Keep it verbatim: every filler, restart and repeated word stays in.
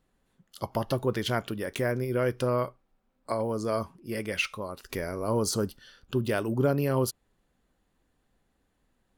a patakot, és át tudjál kelni rajta, ahhoz a jeges kard kell, ahhoz, hogy tudjál ugrani, ahhoz